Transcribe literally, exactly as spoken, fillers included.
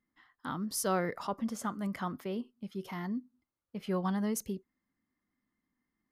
Um, so hop into something comfy if you can. If you're one of those people